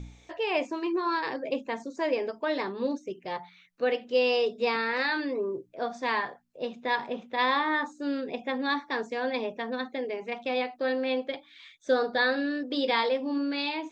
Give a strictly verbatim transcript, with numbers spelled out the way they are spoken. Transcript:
Que eso mismo está sucediendo con la música, porque ya, mm, o sea, esta, estas, mm, estas nuevas canciones, estas nuevas tendencias que hay actualmente son tan virales un mes